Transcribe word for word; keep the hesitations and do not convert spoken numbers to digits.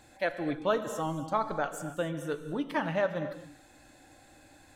after we play the song and talk about some things that we kind of have in